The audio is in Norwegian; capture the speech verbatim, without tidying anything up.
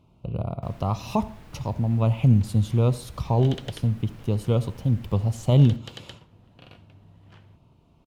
at det er hardt, at man må være hensynsløs, kald og samvittighetsløs og tenke på seg selv.